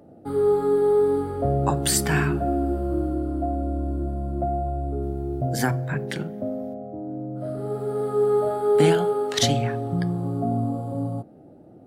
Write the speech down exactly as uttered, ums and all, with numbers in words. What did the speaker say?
Obstál, zapadl, byl přijat.